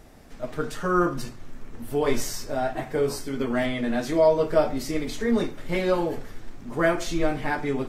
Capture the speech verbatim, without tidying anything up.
A perturbed voice uh, echoes through the rain, and as you all look up, you see an extremely pale, grouchy, unhappy looking